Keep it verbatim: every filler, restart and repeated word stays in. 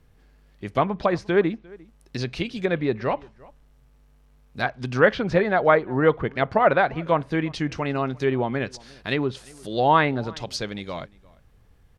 If Bumper plays thirty, is Akiki going to be a drop? That, the direction's heading that way real quick. Now, prior to that, he'd gone thirty-two, twenty-nine, and thirty-one minutes, and he was flying as a top seventy guy.